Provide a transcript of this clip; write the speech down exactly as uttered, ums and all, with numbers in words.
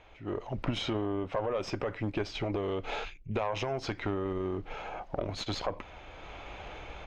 En plus, enfin euh, voilà, c'est pas qu'une question de d'argent, c'est que on, ce sera